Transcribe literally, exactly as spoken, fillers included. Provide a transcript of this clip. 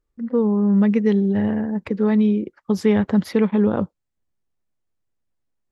برضه ماجد الكدواني فظيع، تمثيله حلو قوي.